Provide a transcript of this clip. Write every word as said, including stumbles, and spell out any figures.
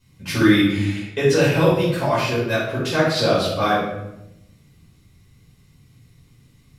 tree. It's a healthy caution that protects us by